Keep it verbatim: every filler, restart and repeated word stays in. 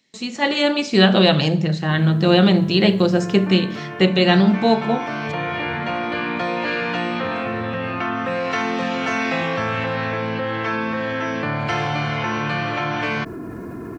Sí salí de mi ciudad, obviamente, o sea, no te voy a mentir, hay cosas que te, te pegan un poco.